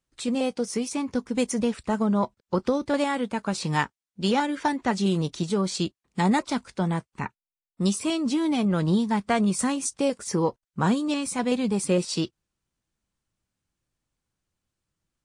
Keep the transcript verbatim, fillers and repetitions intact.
チュネート推薦特別で双子の弟であるタカシがリアルファンタジーに騎乗しなな着となった。にせんじゅうねんの新潟にさいステークスをマイネーサベルで制し、